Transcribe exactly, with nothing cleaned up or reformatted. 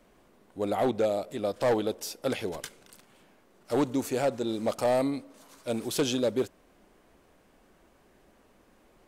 والعودة إلى طاولة الحوار. أود في هذا المقام أن أسجل